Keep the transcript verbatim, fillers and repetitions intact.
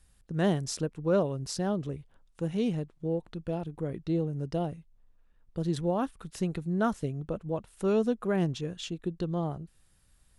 The man slept well and soundly, for he had walked about a great deal in the day. But his wife could think of nothing but what further grandeur she could demand.